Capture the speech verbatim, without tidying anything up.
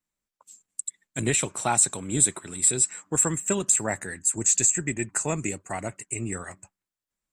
Initial classical music releases were from Philips Records, which distributed Columbia product in Europe.